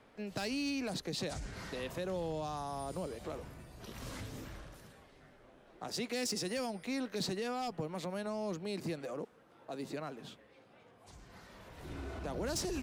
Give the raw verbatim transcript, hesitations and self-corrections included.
y las que sean, de cero a nueve, claro. Así que si se lleva un kill, que se lleva pues más o menos mil cien de oro adicionales. ¿Te acuerdas el